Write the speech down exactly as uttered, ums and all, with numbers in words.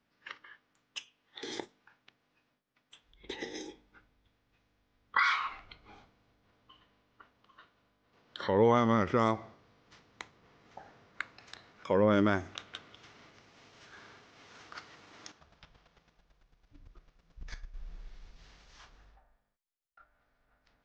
烤肉外卖是啊，烤肉外卖。